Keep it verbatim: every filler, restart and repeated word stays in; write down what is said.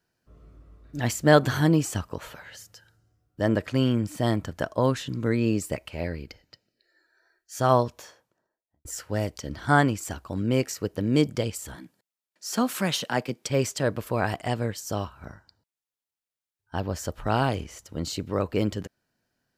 I smelled the honeysuckle first, then the clean scent of the ocean breeze that carried it. Salt, sweat, and honeysuckle mixed with the midday sun, so fresh I could taste her before I ever saw her. I was surprised when she broke into the